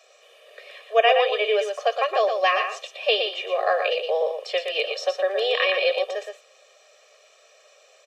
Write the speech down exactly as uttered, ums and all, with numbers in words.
What I want you to do is click on the last page you are able to view. So for me, I am able to